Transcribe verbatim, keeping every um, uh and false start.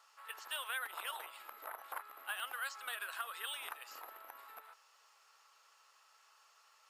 It's still very hilly. I underestimated how hilly it is.